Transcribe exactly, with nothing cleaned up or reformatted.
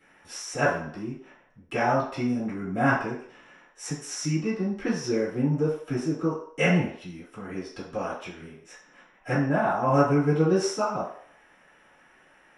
seventy, gouty and rheumatic, succeeded in preserving the physical energy for his debaucheries, and now the riddle is solved.